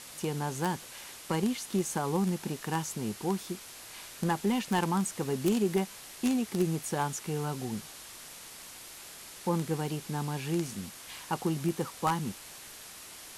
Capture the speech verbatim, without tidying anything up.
назад парижские салоны прекрасной эпохи, на пляж Нормандского берега или к Венецианской лагуне. Он говорит нам о жизни, о кульбитах памяти,